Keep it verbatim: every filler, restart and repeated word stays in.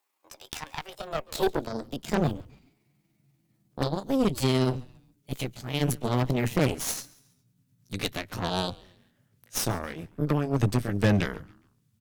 to become everything they're capable of becoming. Well, what will you do if your plans blow up in your face? You get that call. Sorry, we're going with a different vendor.